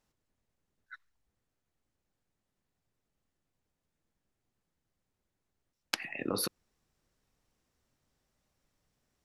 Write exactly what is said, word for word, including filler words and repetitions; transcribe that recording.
Eh, lo so.